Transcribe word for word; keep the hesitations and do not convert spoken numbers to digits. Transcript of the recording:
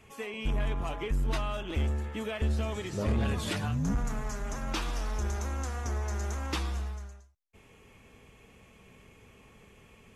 Say he had pockets swollen. You gotta show me the shit.